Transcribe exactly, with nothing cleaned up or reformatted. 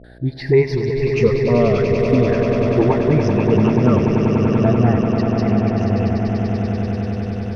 Each face was a picture of awe and fear. For what reason I did not know. That night,